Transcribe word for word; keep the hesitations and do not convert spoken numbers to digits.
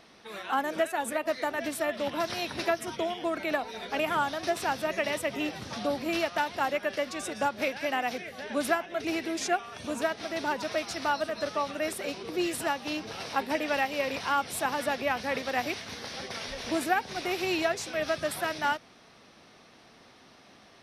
आनंद साजरा करताना दिसत आहेत. दोघांनी एकमेकांचं तोंड गोड केलं आणि हा आनंद साजरा करण्यासाठी दोघेही आता कार्यकर्त्यांची सुद्धा भेट घेणार आहेत. गुजरातमधली ही दृश्य. गुजरातमध्ये भाजप एकशे बावन्न तर काँग्रेस एकवीस जागी आघाडीवर आहे आणि आप सहा जागी आघाडीवर आहे. गुजरातमध्ये हे यश मिळवत असताना